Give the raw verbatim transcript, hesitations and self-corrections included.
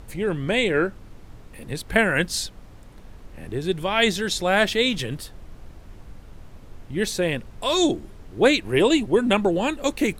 if you're mayor and his parents and his advisor slash agent, you're saying, oh, wait, really? We're number one? Okay,